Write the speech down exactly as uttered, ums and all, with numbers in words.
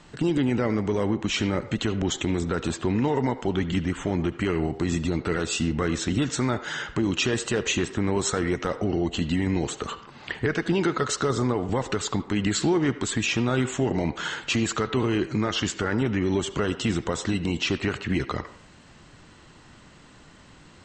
Книга недавно была выпущена петербургским издательством «Норма» под эгидой фонда первого президента России Бориса Ельцина при участии Общественного совета «Уроки девяностых». Эта книга, как сказано в авторском предисловии, посвящена реформам, через которые нашей стране довелось пройти за последние четверть века.